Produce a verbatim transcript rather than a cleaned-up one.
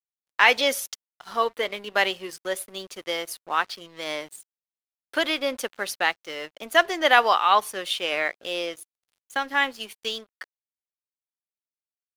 I just hope that anybody who's listening to this, watching this, put it into perspective. And something that I will also share is sometimes you think